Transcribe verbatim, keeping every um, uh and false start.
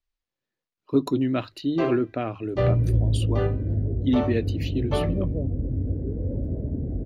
Reconnu martyr le par le pape François, il est béatifié le suivant.